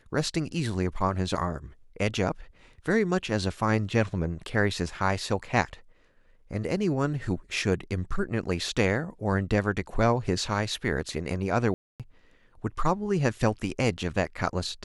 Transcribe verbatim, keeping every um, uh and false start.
resting easily upon his arm, edge up, very much as a fine gentleman carries his high silk hat, and anyone who should impertinently stare or endeavor to quell his high spirits in any other way would probably have felt the edge of that cutlass